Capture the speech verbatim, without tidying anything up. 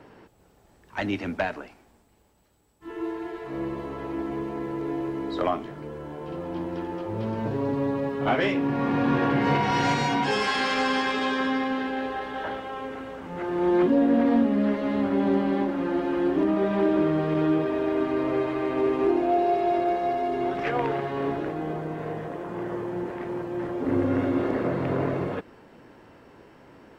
I need him badly. So long, Jim. Harvey?